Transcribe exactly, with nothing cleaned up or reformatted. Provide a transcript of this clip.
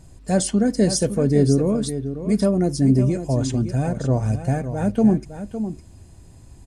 در صورت استفاده درست میتواند زندگی آسانتر، راحتتر و حتی ممکن